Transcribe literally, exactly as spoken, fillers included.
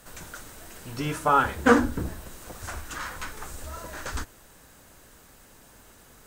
Define.